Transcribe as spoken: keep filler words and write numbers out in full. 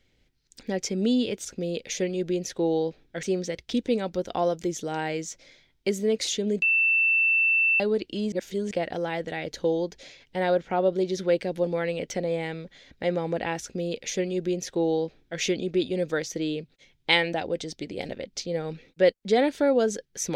Now, to me, it's me, shouldn't you be in school? Or seems that keeping up with all of these lies is an extremely I would easily get a lie that I had told, and I would probably just wake up one morning at ten a.m. My mom would ask me, shouldn't you be in school? Or shouldn't you be at university? And that would just be the end of it, you know. But Jennifer was smart.